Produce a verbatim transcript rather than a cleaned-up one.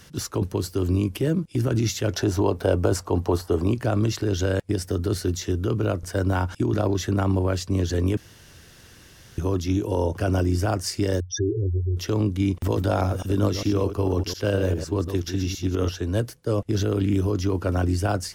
z kompostownikiem i dwadzieścia trzy złote bez kompostownika. Myślę, że jest to dosyć dobra cena i udało się nam właśnie, że nie chodzi o kanalizację czy o wodociągi. Woda wynosi około cztery złote trzydzieści groszy netto. Jeżeli chodzi o kanalizację,